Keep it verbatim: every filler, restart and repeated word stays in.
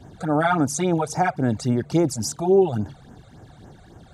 looking around and seeing what's happening to your kids in school and